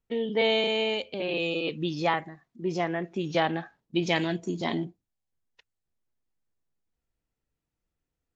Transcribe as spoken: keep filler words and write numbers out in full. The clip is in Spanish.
de eh, villana, villana antillana, villano antillano.